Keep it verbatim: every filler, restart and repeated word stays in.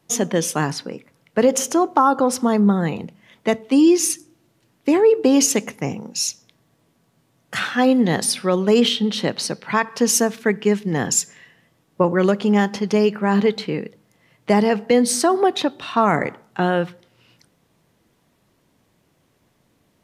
I said this last week, but it still boggles my mind that these very basic things, kindness, relationships, a practice of forgiveness, what we're looking at today, gratitude, that have been so much a part of